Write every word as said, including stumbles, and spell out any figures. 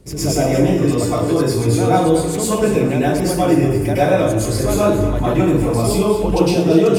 Necesariamente los factores mencionados son determinantes para identificar el abuso sexual. Mayor información ochenta y ocho.